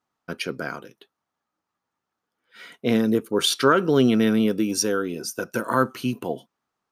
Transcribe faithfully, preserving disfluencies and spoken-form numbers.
much about it. And if we're struggling in any of these areas, that there are people